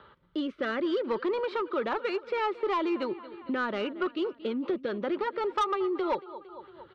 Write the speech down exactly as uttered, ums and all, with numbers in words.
ఈసారి ఒక నిమిషం కూడా వెయిట్ చేయాల్సి రాలేదు. నా రైడ్ బుకింగ్ ఎంత తొందరగా కన్ఫర్మ్ అయిందో.